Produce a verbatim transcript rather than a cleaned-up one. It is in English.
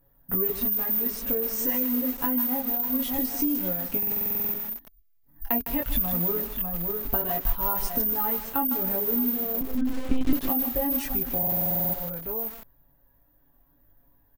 Written my mistress saying that I never wish to see her again. I kept my word, my word, but I passed the night under her window and seated on a bench before her door.